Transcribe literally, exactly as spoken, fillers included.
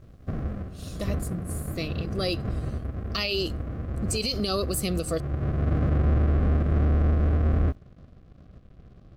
That's insane. Like, I didn't know it was him the first